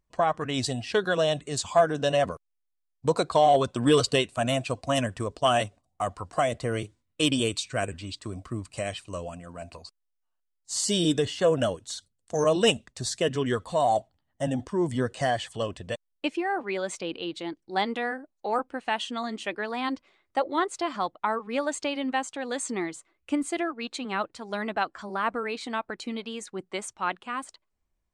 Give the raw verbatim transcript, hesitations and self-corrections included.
properties in Sugar Land is harder than ever. Book a call with the Real Estate Financial Planner to apply our proprietary eighty-eight strategies to improve cash flow on your rentals. See the show notes for a link to schedule your call and improve your cash flow today. If you're a real estate agent, lender, or professional in Sugar Land that wants to help our real estate investor listeners, consider reaching out to learn about collaboration opportunities with this podcast.